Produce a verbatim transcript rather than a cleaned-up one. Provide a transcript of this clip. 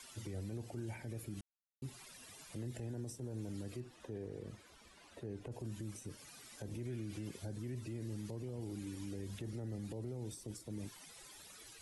وبيعملوا كل حاجة في البيت. ان انت هنا مثلا لما جيت تاكل بيتزا هتجيب الدقيق هتجيب الدقيق من بره والجبنة من بره والصلصة من